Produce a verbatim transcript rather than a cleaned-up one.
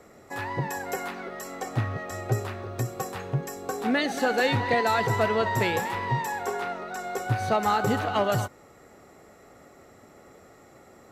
मैं सदैव कैलाश पर्वत पे समाधित अवस्था